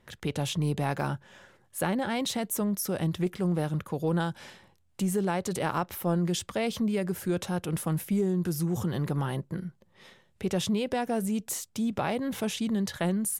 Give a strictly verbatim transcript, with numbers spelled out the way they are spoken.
sagt Peter Schneeberger. Seine Einschätzung zur Entwicklung während Corona, diese leitet er ab von Gesprächen, die er geführt hat und von vielen Besuchen in Gemeinden. Peter Schneeberger sieht die beiden verschiedenen Trends